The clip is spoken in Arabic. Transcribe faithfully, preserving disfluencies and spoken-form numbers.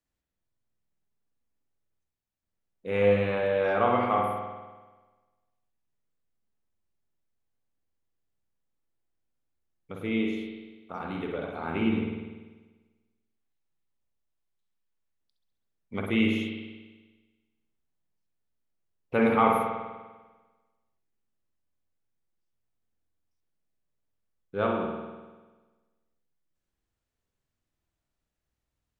آه رابع حرف. مفيش. تعالي لي بقى، تعالي لي. مفيش. تاني حرف. يلا.